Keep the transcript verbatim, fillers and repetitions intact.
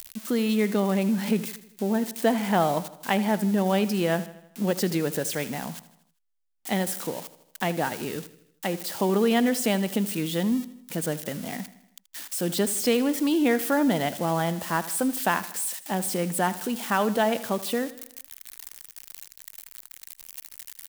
you're going like, what the hell? I have no idea what to do with this right now. And it's cool. I got you. I totally understand the confusion because I've been there. So just stay with me here for a minute while I unpack some facts as to exactly how diet culture